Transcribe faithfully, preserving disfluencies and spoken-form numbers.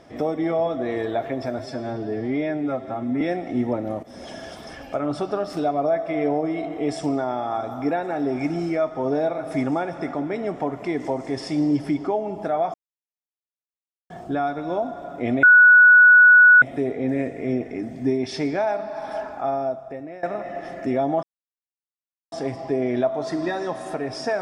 De la Agencia Nacional de Vivienda también, y bueno, para nosotros la verdad que hoy es una gran alegría poder firmar este convenio. ¿Por qué? Porque significó un trabajo largo en este, en, en, de llegar a tener, digamos, este, la posibilidad de ofrecer